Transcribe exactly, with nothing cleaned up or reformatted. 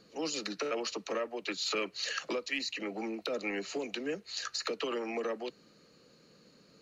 нужно для того, чтобы поработать с латвийскими гуманитарными фондами, с которыми мы работаем.